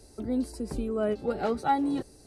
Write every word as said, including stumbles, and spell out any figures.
greens to see like what else I need.